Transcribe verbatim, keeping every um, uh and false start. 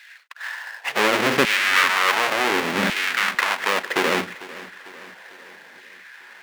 كتير أوي.